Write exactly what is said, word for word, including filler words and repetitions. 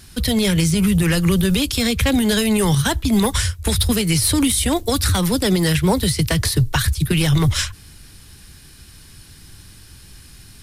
Soutenir les élus de l'Agglo de B qui réclament une réunion rapidement pour trouver des solutions aux travaux d'aménagement de cet axe particulièrement